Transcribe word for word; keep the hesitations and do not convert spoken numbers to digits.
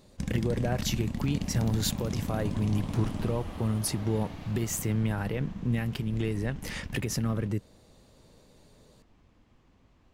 Ricordarci che qui siamo su Spotify, quindi purtroppo non si può bestemmiare neanche in inglese, perché sennò avrete